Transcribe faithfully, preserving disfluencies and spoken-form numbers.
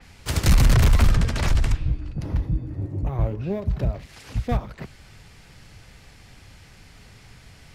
Oh, what the fuck?